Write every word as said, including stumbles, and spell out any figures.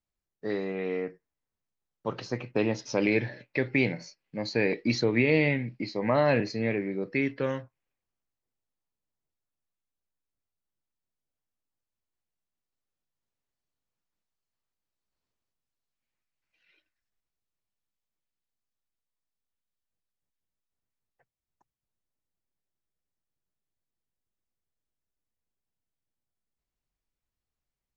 eh, porque sé que tenías que salir. ¿Qué opinas? No sé, ¿hizo bien? ¿Hizo mal el señor El Bigotito?